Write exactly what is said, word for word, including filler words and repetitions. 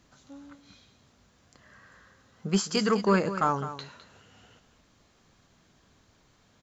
ввести другой аккаунт